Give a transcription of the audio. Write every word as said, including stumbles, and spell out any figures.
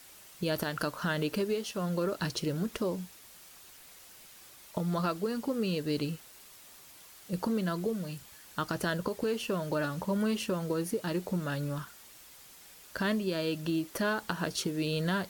yatandika kuhandiika ebyeshongoro akiri muto. Omu mwaka gw'enkumi ibiri ekumi na gumwe akatandika okweshongora nk'omweshongozi arikumanywa kandi yayegiita aha kibiina